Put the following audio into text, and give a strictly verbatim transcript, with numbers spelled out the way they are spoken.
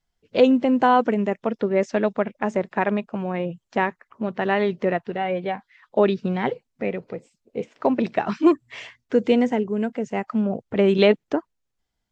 He intentado aprender portugués solo por acercarme como de ya como tal a la literatura de ella original, pero pues es complicado. ¿Tú tienes alguno que sea como predilecto?